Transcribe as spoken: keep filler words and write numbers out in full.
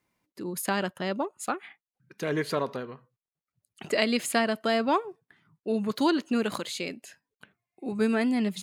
وسارة طيبة صح؟ تأليف سارة طيبة تأليف سارة طيبة وبطولة نورة خورشيد. وبما أننا في